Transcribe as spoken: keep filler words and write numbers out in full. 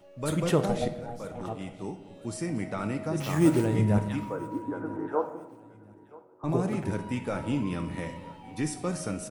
switch off तो उसे मिटाने का हमारी धरती का ही नियम है जिस पर संसार